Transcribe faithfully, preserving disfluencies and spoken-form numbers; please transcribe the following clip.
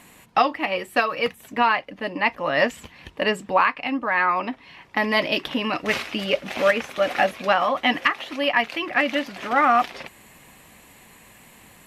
Okay, so it's got the necklace that is black and brown, and then it came with the bracelet as well. And actually, I think I just dropped